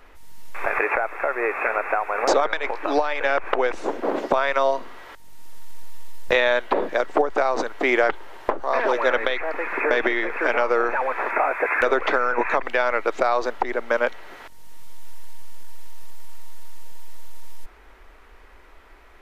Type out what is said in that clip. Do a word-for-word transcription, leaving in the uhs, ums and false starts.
So I'm going to line up with final, and at four thousand feet I'm probably going to make maybe another another turn. We're coming down at one thousand feet a minute.